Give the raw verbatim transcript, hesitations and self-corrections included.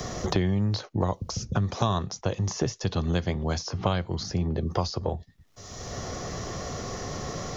Dunes, rocks, and plants that insisted on living where survival seemed impossible.